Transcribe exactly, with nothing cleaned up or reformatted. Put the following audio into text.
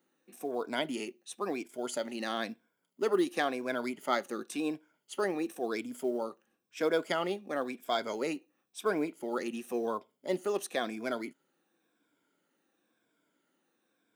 four ninety-eight, spring wheat four seventy-nine, Liberty County winter wheat five thirteen, spring wheat four eighty-four, Choteau County winter wheat five oh eight, spring wheat four eighty-four, and Phillips County winter wheat